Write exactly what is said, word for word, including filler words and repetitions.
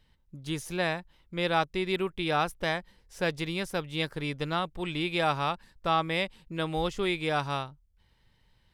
जिसलै में राती दी रुट्टी आस्तै सजरियां सब्जियां खरीदना भुल्ली गेआ हा तां में नमोश होई गेआ हा।